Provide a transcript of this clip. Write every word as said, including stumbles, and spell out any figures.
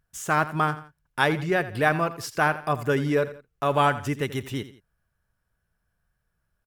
सातमा idea glamour star of the year award जितेकी थिए।